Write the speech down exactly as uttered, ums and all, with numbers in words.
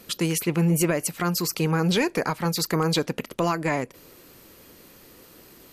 что если вы надеваете французские манжеты, а французская манжета предполагает